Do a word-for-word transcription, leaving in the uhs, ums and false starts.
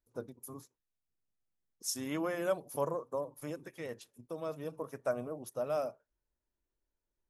También tus- Sí, güey, era forro. No, fíjate que de chiquito más bien, porque también me gustaba la.